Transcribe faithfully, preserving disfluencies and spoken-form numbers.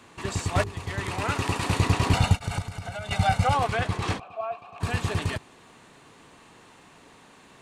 Just slide the gear you want, and then when you let go of it, apply tension again.